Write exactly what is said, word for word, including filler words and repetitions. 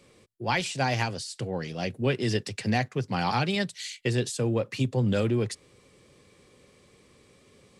why should I have a story? Like, what is it to connect with my audience? Is it so what people know to expect?